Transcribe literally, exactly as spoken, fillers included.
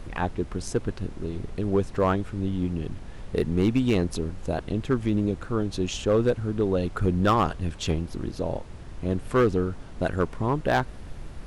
acted precipitately in withdrawing from the Union, it may be answered that intervening occurrences show that her delay could not have changed the result, and further, that her prompt act